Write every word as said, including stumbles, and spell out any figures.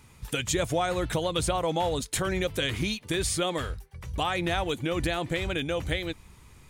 The Jeff Weiler Columbus Auto Mall is turning up the heat this summer. Buy now with no down payment and no payment.